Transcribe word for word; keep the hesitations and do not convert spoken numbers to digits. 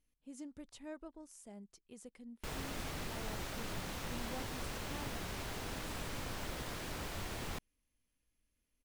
His imperturbable scent is a confused hierarchy in what is